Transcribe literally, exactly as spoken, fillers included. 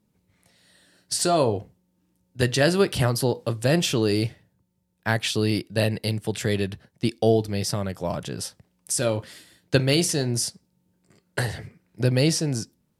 So the Jesuit council eventually actually then infiltrated the old Masonic lodges. So the Masons, the Masons